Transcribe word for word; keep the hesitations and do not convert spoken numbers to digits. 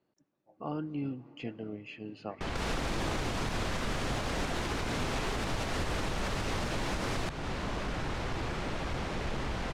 All new generations of